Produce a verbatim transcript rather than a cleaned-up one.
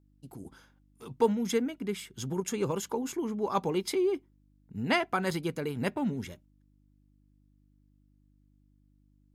Pomůže mi, když zburcuji horskou službu a policii? Ne, pane řediteli, nepomůže.